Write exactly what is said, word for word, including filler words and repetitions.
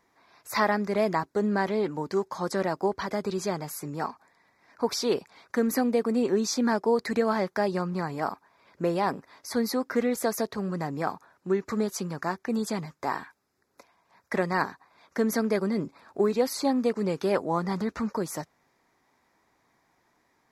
사람들의 나쁜 말을 모두 거절하고 받아들이지 않았으며 혹시 금성대군이 의심하고 두려워할까 염려하여 매양 손수 글을 써서 통문하며 물품의 증여가 끊이지 않았다. 그러나 금성대군은 오히려 수양대군에게 원한을 품고 있었다.